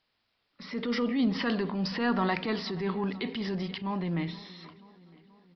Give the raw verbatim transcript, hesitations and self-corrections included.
C'est aujourd'hui une salle de concert dans laquelle se déroulent épisodiquement des messes.